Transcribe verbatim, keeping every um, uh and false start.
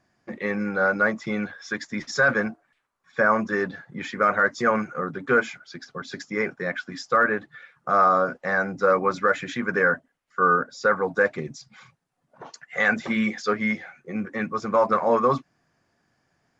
in uh, nineteen sixty-seven, founded Yeshivat Har Etzion, or the Gush, or sixty-eight, they actually started, uh, and uh, was Rosh Yeshiva there for several decades. And he, so he in, in, was involved in all of those